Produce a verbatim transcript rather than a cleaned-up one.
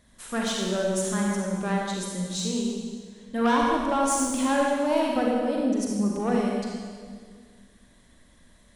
Fresher rose hangs on the branches than she. No apple blossom carried away by the wind is more buoyant.